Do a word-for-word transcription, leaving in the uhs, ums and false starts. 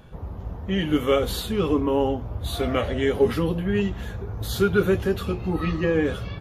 Il va sûrement se marier aujourd'hui, ce devait être pour hier.